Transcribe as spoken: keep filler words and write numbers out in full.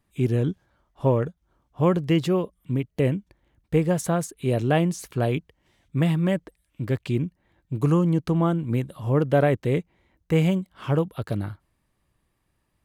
ᱤᱨᱟᱹᱞ ᱦᱚᱲ ᱦᱚᱲ ᱫᱮᱡᱚᱜ ᱢᱤᱫᱴᱮᱱ ᱯᱮᱜᱟᱥᱟᱥ ᱮᱭᱟᱨᱞᱟᱭᱮᱱᱥ ᱯᱷᱞᱟᱭᱤᱴ ᱢᱮᱦᱢᱮᱛ ᱜᱚᱠᱤᱱ ᱜᱞᱩ ᱧᱩᱛᱩᱢᱟᱱ ᱢᱤᱫ ᱦᱚᱲ ᱫᱟᱨᱟᱭ ᱛᱮ ᱛᱮᱦᱮᱧ ᱦᱟᱲᱚᱯ ᱟᱠᱟᱱᱟ ᱾